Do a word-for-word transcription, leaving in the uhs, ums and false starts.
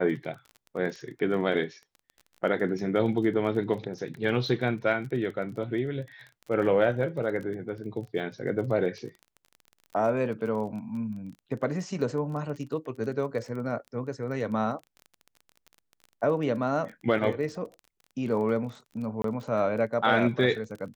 Adita, puede ser, ¿qué te parece? Para que te sientas un poquito más en confianza. Yo no soy cantante, yo canto horrible, pero lo voy a hacer para que te sientas en confianza. ¿Qué te parece? A ver, pero mm, ¿te parece si lo hacemos más ratito? Porque yo tengo que hacer una, tengo que hacer una llamada. Hago mi llamada, Bueno, regreso y lo volvemos, nos volvemos a ver acá para, para hacer antes, esa can-